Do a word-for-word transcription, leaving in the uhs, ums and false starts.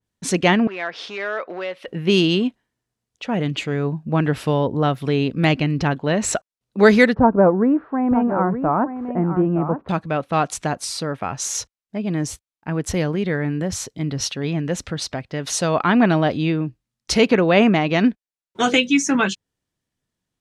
So again, we are here with the tried and true, wonderful, lovely Megan Douglas. We're here to talk about reframing talk our reframing thoughts and our being thoughts. able to talk about thoughts that serve us. Megan is, I would say, a leader in this industry, in this perspective. So I'm going to let you take it away, Megan. Well, thank you so much.